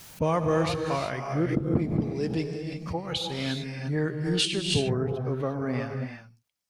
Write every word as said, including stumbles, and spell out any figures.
Barbers are a group of people living in Khorasan near eastern borders of Iran.